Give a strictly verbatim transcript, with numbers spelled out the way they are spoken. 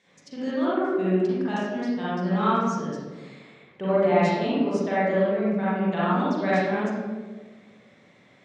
to deliver food to customers' homes and offices. DoorDash Incorporated will start delivering from McDonald's restaurants